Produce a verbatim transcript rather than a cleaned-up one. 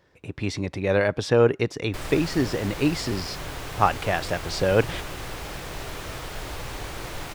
a Piecing It Together episode. It's a Faces and Aces podcast episode.